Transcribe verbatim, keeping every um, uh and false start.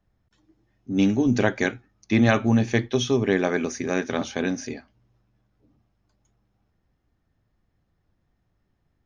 Ningún tracker tiene algún efecto sobre la velocidad de transferencia.